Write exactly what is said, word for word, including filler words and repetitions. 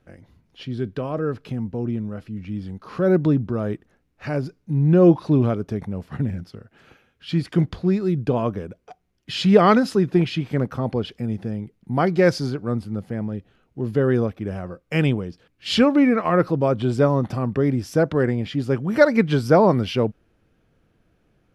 She's a daughter of Cambodian refugees, incredibly bright, has no clue how to take no for an answer. She's completely dogged. She honestly thinks she can accomplish anything. My guess is it runs in the family. We're very lucky to have her. Anyways, she'll read an article about Gisele and Tom Brady separating, and she's like, we got to get Gisele on the show.